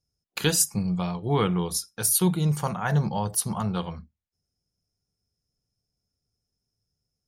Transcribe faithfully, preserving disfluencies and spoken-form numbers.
Christen war ruhelos, es zog ihn von einem Ort zum anderen.